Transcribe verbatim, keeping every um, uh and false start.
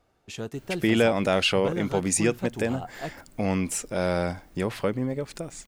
spielen und auch schon improvisiert mit denen. Und äh, ja, freue mich mega auf das.